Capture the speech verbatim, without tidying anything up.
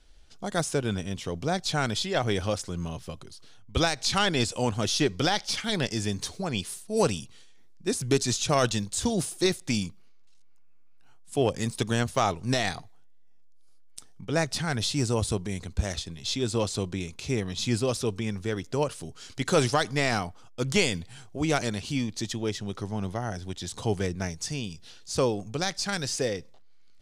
Like I said in the intro, Blac Chyna, she out here hustling motherfuckers. Blac Chyna is on her shit. Blac Chyna is in twenty forty. This bitch is charging two hundred fifty dollars for an Instagram follow. Now, Blac Chyna, she is also being compassionate. She is also being caring. She is also being very thoughtful. Because right now, again, we are in a huge situation with coronavirus, which is COVID nineteen. So Blac Chyna said,